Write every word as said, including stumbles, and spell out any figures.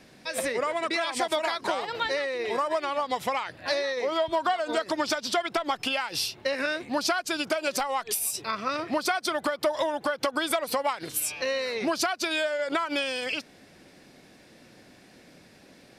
urabona ko birashoboka ko urabona ari amafaranga uyu mugore nje kumushaki cyo bita makiyaje mushaki igitenge cya wax mushaki urukweto urukweto gwiza rusobanutse mushaki nani